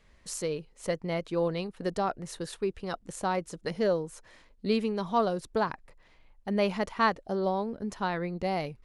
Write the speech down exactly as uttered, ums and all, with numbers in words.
See, said Ned, yawning, for the darkness was sweeping up the sides of the hills, leaving the hollows black, and they had had a long and tiring day.